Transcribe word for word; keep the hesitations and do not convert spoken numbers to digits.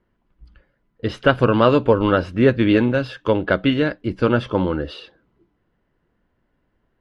Está formado por unas diez viviendas con capilla y zonas comunes.